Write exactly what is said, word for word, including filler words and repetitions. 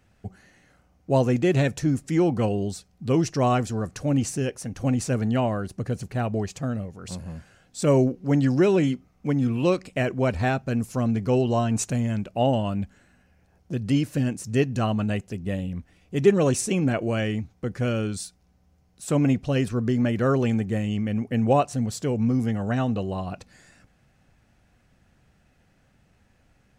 While they did have two field goals, those drives were of twenty-six and twenty-seven yards because of Cowboys turnovers. Mm-hmm. So when you really, when you look at what happened from the goal line stand on, the defense did dominate the game. It didn't really seem that way because so many plays were being made early in the game, and, and Watson was still moving around a lot.